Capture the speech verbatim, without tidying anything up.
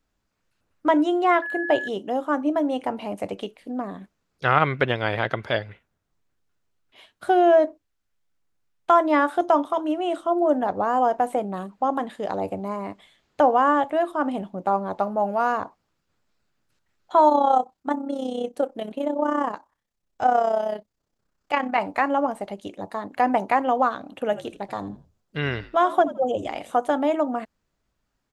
มันยิ่งยากขึ้นไปอีกด้วยความที่มันมีกำแพงเศรษฐกิจขึ้นมา อ่ามันเป็นยังไงฮะกำแพงคือตอนเนี้ยคือตองข้อมีมีข้อมูลแบบว่าร้อยเปอร์เซ็นต์นะว่ามันคืออะไรกันแน่แต่ว่าด้วยความเห็นของตองอะตองมองว่าพอมันมีจุดหนึ่งที่เรียกว่าเอ่อการแบ่งกั้นระหว่างเศรษฐกิจละกันการแบ่งกั้นระหว่างธุรกิจละกันอืมว่าคนตัวใหญ่ๆเขาจะไม่ลงมา